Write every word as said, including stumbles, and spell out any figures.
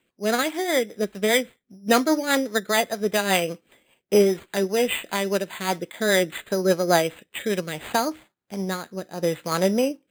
when I heard that the very number one regret of the dying is I wish I would have had the courage to live a life true to myself and not what others wanted me,